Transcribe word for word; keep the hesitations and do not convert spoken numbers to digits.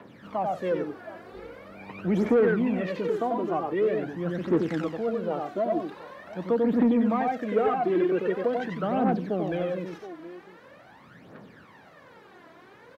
está sendo o extermínio, a extinção das abelhas e essa questão da polinização, eu estou preferindo mais criar abelha para ter quantidade de colmeias